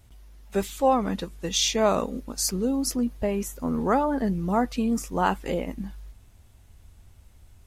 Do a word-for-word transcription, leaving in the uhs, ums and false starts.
The format of the show was loosely based on Rowan and Martin's Laugh-In.